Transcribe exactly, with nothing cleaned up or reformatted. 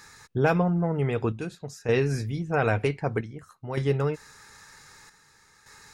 L'amendement numéro deux cent seize vise à la rétablir, moyennant une